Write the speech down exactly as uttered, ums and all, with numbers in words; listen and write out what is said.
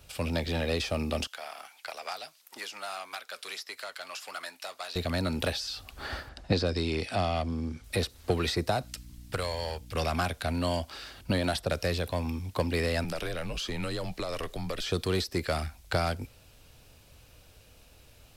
fons Next Generation doncs, que, que l'avala, i és una marca turística que no es fonamenta bàsicament en res. És a dir, um, és publicitat, però, però de marca, no, no hi ha una estratègia com, com li deien darrere, no? Si no hi ha un pla de reconversió turística que